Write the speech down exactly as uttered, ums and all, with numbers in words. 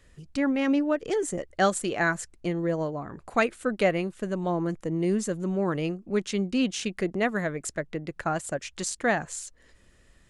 "Dear Mammy, what is it?" Elsie asked in real alarm, quite forgetting for the moment the news of the morning, which indeed she could never have expected to cause such distress.